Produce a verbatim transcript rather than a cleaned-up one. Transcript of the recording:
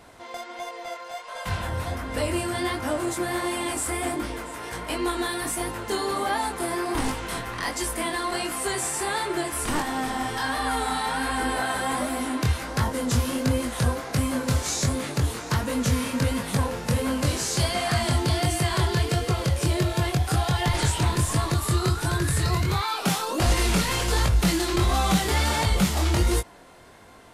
Baby, when I close my eyes and in my mind I set the world alight, I just cannot wait for summertime. I've been dreaming, hoping, wishing. I've been dreaming, hoping, wishing. I never sound like a broken record. I just want someone to come tomorrow. When we wake up in the morning,